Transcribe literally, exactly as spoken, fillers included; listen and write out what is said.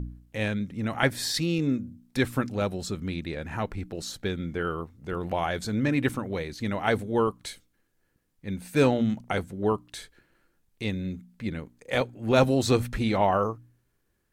And, you know, I've seen different levels of media and how people spend their their lives in many different ways. You know, I've worked in film. I've worked in, you know, levels of P R.